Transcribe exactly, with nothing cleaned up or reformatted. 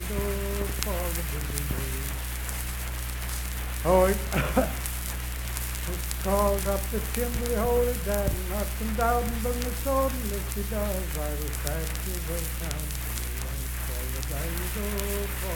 Oh, he called up the chimney, holy dad, and knocked him down, and bring the sword, and lift it down by the statues of town.